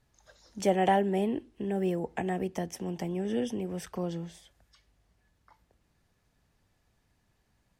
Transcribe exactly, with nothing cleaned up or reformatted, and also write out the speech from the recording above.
Generalment no viu en hàbitats muntanyosos ni boscosos.